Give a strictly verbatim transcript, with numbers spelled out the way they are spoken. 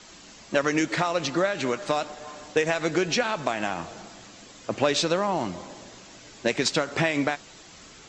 Every new college graduate thought they'd have a good job by now, a place of their own. They could start paying back